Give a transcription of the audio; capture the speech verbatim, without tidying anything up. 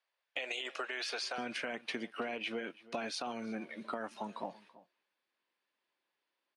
And he produced the soundtrack to The Graduate by Simon and Garfunkel.